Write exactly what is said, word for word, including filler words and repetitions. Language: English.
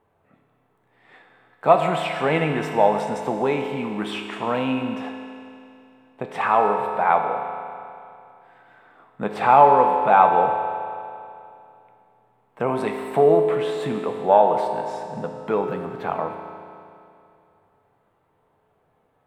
God's restraining this lawlessness the way he restrained the Tower of Babel. In the Tower of Babel, there was a full pursuit of lawlessness in the building of the Tower.